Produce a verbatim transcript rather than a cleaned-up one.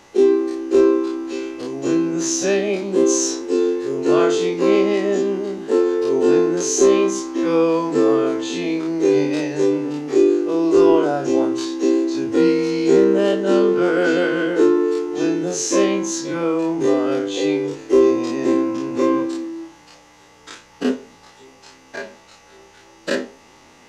When the saints go marching in, when the saints go marching in, oh Lord, I want to be in that number. When the saints go marching in.